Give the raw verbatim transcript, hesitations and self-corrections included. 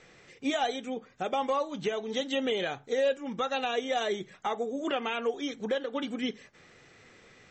Iyayi tu abamba auja kunjenjemera etu mpaka na iyayi akukukuta mano kudanda kuli kuti